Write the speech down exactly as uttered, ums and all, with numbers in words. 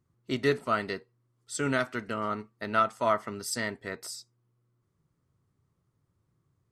He did find it, soon after dawn and not far from the sand pits.